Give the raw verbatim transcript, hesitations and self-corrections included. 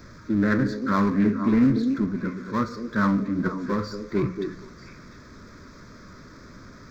Lewis proudly claims to be the first town in the first state.